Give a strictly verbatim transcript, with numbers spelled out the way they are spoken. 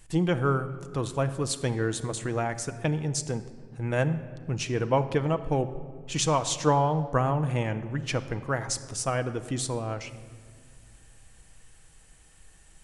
It seemed to her that those lifeless fingers must relax at any instant, and then, when she had about given up hope, she saw a strong, brown hand reach up and grasp the side of the fuselage.